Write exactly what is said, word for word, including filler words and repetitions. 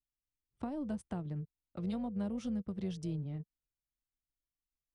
Файл доставлен, в нем обнаружены повреждения.